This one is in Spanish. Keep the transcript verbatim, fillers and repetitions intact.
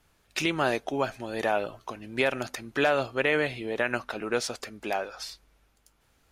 Clima de Cuba es moderado, con inviernos templados breves y veranos calurosos templados.